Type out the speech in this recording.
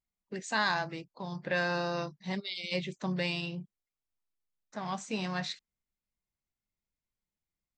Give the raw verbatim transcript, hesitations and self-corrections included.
sabe? Compra remédio também. Então, assim, eu acho